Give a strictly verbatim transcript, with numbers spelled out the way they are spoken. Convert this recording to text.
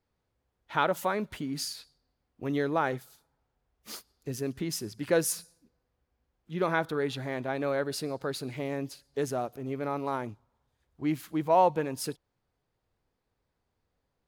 how to find peace when your life is in pieces. Because you don't have to raise your hand. I know every single person's hand is up, and even online. We've, we've all been in situations